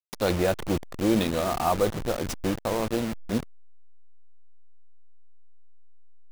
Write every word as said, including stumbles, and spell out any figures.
Gertrud Gröninger arbeitete als Bildhauerin